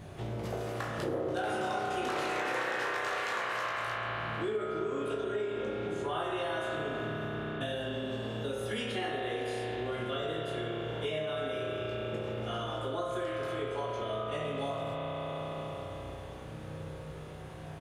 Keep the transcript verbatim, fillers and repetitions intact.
That's not key. We were glued to the radio Friday afternoon, and the three candidates were invited to A M nine eighty, uh, the one thirty to three o'clock job, and he won.